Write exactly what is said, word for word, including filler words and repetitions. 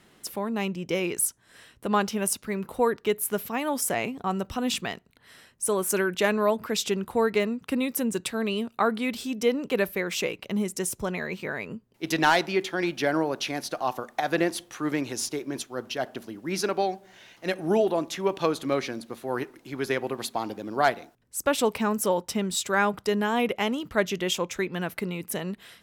It's for ninety days. The Montana Supreme Court gets the final say on the punishment. Solicitor General Christian Corgan, Knutson's attorney, argued he didn't get a fair shake in his disciplinary hearing. It denied the Attorney General a chance to offer evidence proving his statements were objectively reasonable, and it ruled on two opposed motions before he was able to respond to them in writing. Special counsel Tim Strauch denied any prejudicial treatment of Knutson,